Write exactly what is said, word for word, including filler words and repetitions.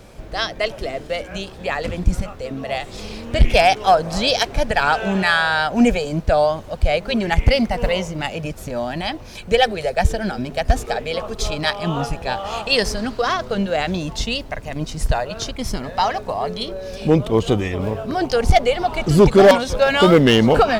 Da, dal club di Viale venti settembre, perché oggi accadrà una, un evento, ok? Quindi una trentatreesima edizione della guida gastronomica tascabile cucina e musica. E io sono qua con due amici, perché amici storici, che sono Paolo Coghi, Montorsi Adelmo, Montorsi Adelmo che tutti Zucchero, conoscono come Memo. come